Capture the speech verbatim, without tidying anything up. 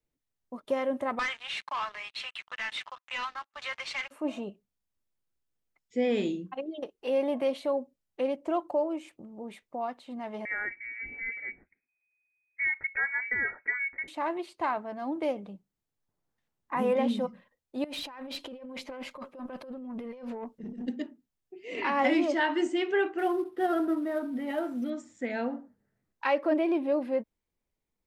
Porque era um trabalho de escola e tinha que cuidar do escorpião, não podia deixar ele fugir. Sei. Aí ele deixou, ele trocou os, os potes, na verdade. A chave estava, não dele. Aí ele Entendi. achou. E o Chaves queria mostrar o escorpião pra todo mundo e levou. Aí o Aí, Chaves sempre aprontando, meu Deus do céu. aí quando ele viu o vidro